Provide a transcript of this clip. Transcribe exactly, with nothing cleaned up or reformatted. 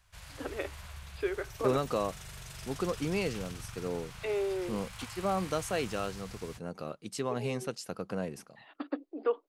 だね、中学校でもなんか僕のイメージなんですけど、えー、その一番ダサいジャージのところってなんか一番偏差値高くないですか？ど